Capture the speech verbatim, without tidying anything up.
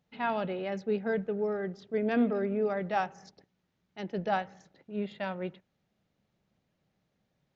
Mentality, as we heard the words, remember you are dust, and to dust you shall return.